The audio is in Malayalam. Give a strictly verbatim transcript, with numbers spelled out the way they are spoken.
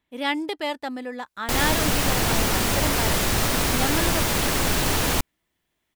രണ്ട് പേർ തമ്മിലുള്ള അനാരോഗ്യകരമായ മത്സരം കാരണം ഞങ്ങളുടെ കുട്ടി